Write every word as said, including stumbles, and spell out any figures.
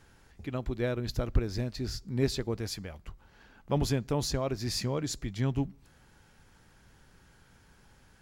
que não puderam estar presentes neste acontecimento. Vamos então, senhoras e senhores, pedindo